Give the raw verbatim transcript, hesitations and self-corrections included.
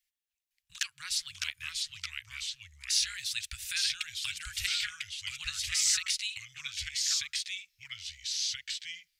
Look at wrestling right now. Wrestling right now. Wrestling right Seriously, it's pathetic. Seriously, Undertaker, Seriously, what is he, sixty? What is he, sixty? What is he, sixty?